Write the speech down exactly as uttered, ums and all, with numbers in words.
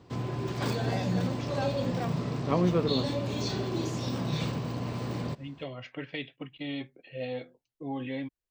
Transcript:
Dá um pra você. Então, acho perfeito, porque é, eu olhei